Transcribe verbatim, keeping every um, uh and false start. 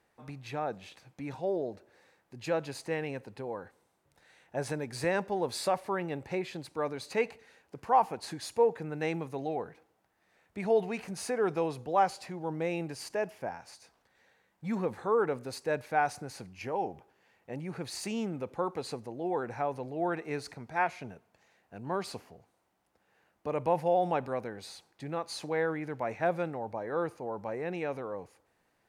be judged. Behold, the judge is standing at the door. As an example of suffering and patience, brothers, take the prophets who spoke in the name of the Lord. Behold, we consider those blessed who remained steadfast. You have heard of the steadfastness of Job, and you have seen the purpose of the Lord, how the Lord is compassionate and merciful. But above all, my brothers, do not swear either by heaven or by earth or by any other oath,